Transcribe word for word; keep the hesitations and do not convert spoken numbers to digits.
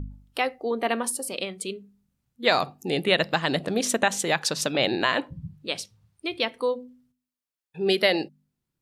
Käy kuuntelemassa se ensin. Joo, niin tiedät vähän, että missä tässä jaksossa mennään. Jes, nyt jatkuu. Miten